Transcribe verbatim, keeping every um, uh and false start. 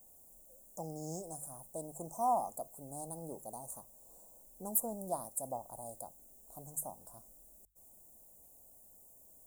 ตรงนี้นะคะเป็นคุณพ่อกับคุณแม่นั่งอยู่ก็ได้ค่ะน้องเฟิร์นอยากจะบอกอะไรกับท่านทั้งสองคะ